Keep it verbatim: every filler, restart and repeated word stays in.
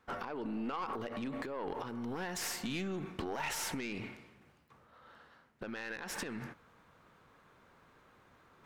I will not let you go unless you bless me." The man asked him,